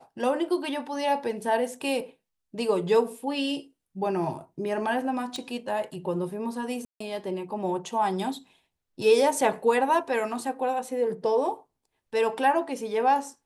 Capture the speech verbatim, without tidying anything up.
Lo único que yo pudiera pensar es que, digo, yo fui, bueno, mi hermana es la más chiquita y cuando fuimos a Disney ella tenía como ocho años y ella se acuerda, pero no se acuerda así del todo. Pero claro que si llevas